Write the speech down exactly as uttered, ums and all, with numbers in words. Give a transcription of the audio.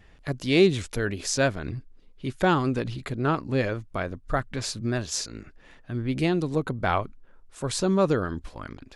At the age of thirty-seven, he found that he could not live by the practice of medicine, and began to look about for some other employment.